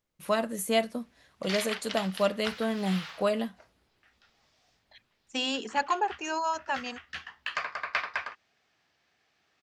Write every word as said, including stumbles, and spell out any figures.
Fuerte, ¿cierto? Hoy ya se ha hecho tan fuerte esto en las escuelas. Sí, se ha convertido también